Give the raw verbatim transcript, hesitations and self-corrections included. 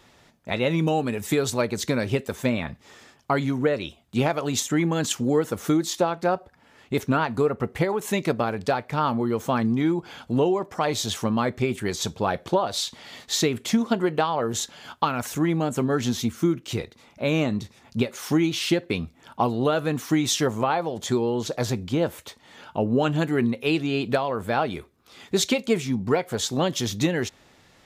At any moment, it feels like it's going to hit the fan. Are you ready? Do you have at least three months' worth of food stocked up? If not, go to prepare with think about it dot com where you'll find new, lower prices from My Patriot Supply. Plus, save two hundred dollars on a three-month emergency food kit and get free shipping, eleven free survival tools as a gift, a one hundred eighty-eight dollars value. This kit gives you breakfast, lunches, dinners,